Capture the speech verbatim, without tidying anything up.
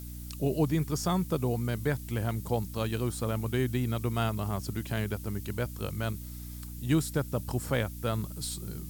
Och, och det intressanta då med Betlehem kontra Jerusalem, och det är ju dina domäner här så du kan ju detta mycket bättre, men just detta profeten